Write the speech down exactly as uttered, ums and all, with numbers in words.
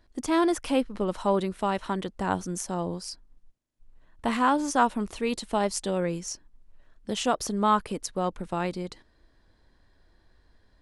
The town is capable of holding five hundred thousand souls. The houses are from three to five stories. The shops and markets well provided.